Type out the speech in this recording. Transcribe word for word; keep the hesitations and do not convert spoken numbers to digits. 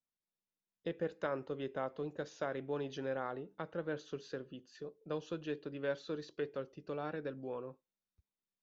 È pertanto vietato incassare i buoni generali attraverso il servizio da un soggetto diverso rispetto al titolare del buono.